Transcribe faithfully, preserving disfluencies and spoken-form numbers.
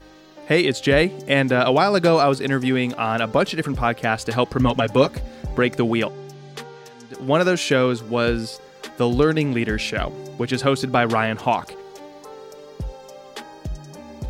Hey, it's Jay, and uh, a while ago I was interviewing on a bunch of different podcasts to help promote my book, Break the Wheel. One of those shows was the Learning Leaders Show, which is hosted by Ryan Hawk.